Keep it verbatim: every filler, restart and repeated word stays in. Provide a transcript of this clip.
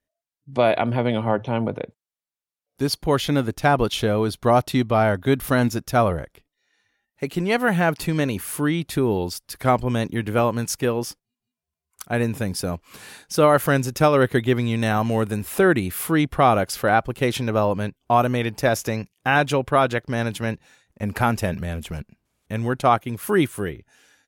but I'm having a hard time with it. This portion of the Tablet Show is brought to you by our good friends at Telerik. Hey, can you ever have too many free tools to complement your development skills? I didn't think so. So our friends at Telerik are giving you now more than thirty free products for application development, automated testing, agile project management, and content management. And we're talking free free.